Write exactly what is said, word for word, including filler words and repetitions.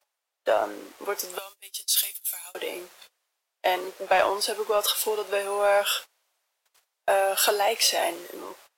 dan wordt het wel een beetje een scheve verhouding. En bij ons heb ik wel het gevoel dat we heel erg uh, gelijk zijn.